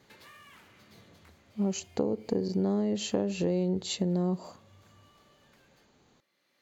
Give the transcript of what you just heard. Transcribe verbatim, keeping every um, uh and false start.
а что ты знаешь о женщинах